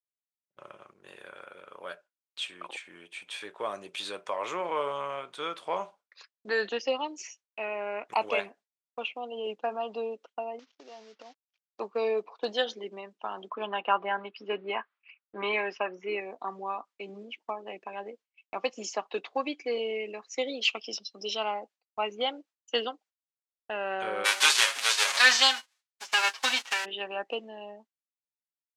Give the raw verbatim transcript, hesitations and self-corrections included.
Heu, mais heu, ouais. Tu tu tu te fais quoi? Un épisode par jour, heu, deux-trois? De de Severance? Heu, à Ouais. peine. Franchement, il y a eu pas mal de travail ces derniers temps. Donc heu, pour te dire, je l'ai même enfin, du coup, j'en ai regardé un épisode hier, mais heu, ça faisait, heu, un mois et demi, je crois, que j'avais pas regardé. Et en fait, ils sortent trop vite les leurs séries. Je crois qu'ils en sont déjà à la troisième saison. Heu, Heu, deuxième, deuxième. deuxième? Ça va trop vite, heu, j'avais à peine, heu